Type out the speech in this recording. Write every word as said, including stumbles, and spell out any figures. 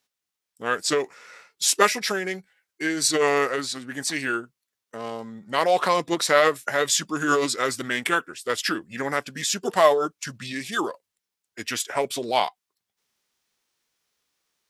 All right, so special training is, uh, as, as we can see here, um, not all comic books have have superheroes as the main characters. That's true. You don't have to be superpowered to be a hero. It just helps a lot.